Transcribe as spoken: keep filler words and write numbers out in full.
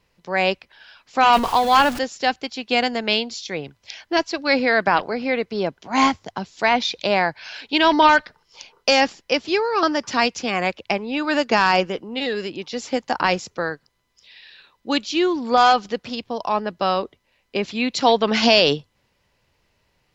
break from a lot of the stuff that you get in the mainstream. That's what we're here about. We're here to be a breath of fresh air. You know, Mark, if if you were on the Titanic and you were the guy that knew that you just hit the iceberg, would you love the people on the boat if you told them, hey,